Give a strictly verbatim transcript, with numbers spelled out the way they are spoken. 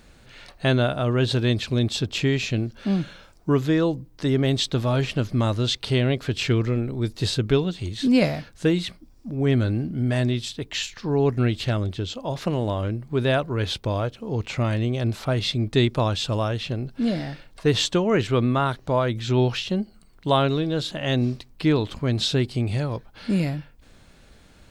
and a, a residential institution mm. revealed the immense devotion of mothers caring for children with disabilities. Yeah. These women managed extraordinary challenges, often alone, without respite or training, and facing deep isolation. Yeah. Their stories were marked by exhaustion, loneliness and guilt when seeking help. Yeah.